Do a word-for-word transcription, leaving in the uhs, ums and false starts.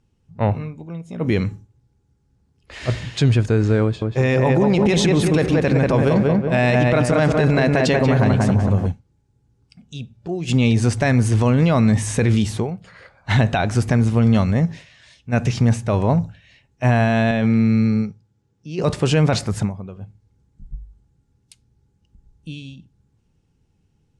O. W ogóle nic nie robiłem. A czym się wtedy zająłeś? E, ogólnie, ogólnie pierwszy był sklep internetowy e, i pracowałem wtedy na etacie jako mechanik samochodowy. I później zostałem zwolniony z serwisu. Tak, zostałem zwolniony natychmiastowo. E, I otworzyłem warsztat samochodowy. I